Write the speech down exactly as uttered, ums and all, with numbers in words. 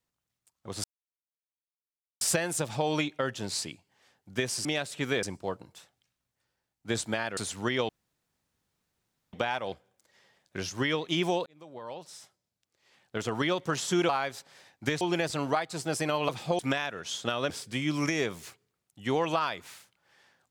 There was a sense of holy urgency. This is, let me ask you this, it's important. This matters. This is real battle. There's real evil in the world. There's a real pursuit of lives. This holiness and righteousness in all of hope matters. Now, let's, do you live your life